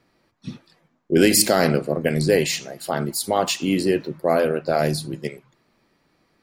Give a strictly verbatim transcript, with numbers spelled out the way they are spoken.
With this kind of organization, I find it's much easier to prioritize within